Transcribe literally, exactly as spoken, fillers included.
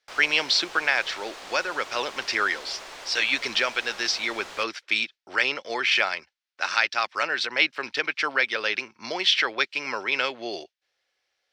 Premium Supernatural weather repellent materials, so you can jump into this year with both feet, rain or shine. The high top runners are made from temperature regulating, moisture wicking merino wool.